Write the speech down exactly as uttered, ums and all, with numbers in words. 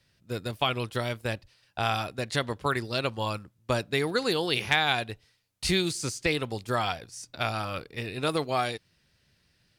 the, the final drive that uh, that Jumbo Purdy led them on, but they really only had two sustainable drives. Uh, and, and otherwise,